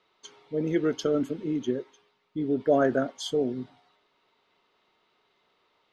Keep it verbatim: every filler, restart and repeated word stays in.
When he returned from Egypt, he will buy that sword.